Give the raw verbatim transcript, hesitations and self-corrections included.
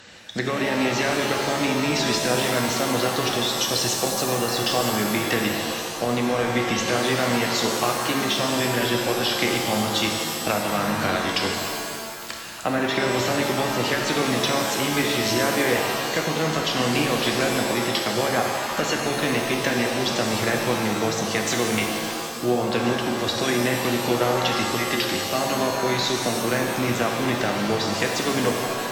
Grigorijan je izjavio kako oni nisu istraživani samo zato što, što se ispostavilo da su članovi obitelji. Oni moraju biti istraživani jer su aktivni članovi mreže podrške i pomoći Radovanu Karadžiću. Američki veleposlanik u Bosni i Hercegovini Charles Imbić izjavio je kako trenutačno nije očigledna politička volja da se pokrene pitanje ustavnih reformi u Bosni i Hercegovini. U ovom trenutku postoji nekoliko različitih političkih planova koji su konkurentni za unitarnu Bosnu i Hercegovinu,